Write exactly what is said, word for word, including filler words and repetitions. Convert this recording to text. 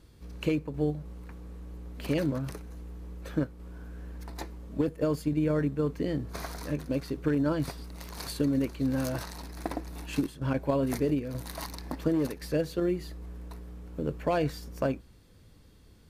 capable camera with L C D already built in. That makes it pretty nice, assuming it can uh, shoot some high quality video. Plenty of accessories for the price. It's like